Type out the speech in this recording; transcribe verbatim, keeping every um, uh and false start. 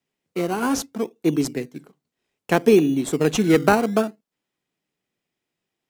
Era aspro e bisbetico. Capelli, sopracciglia e barba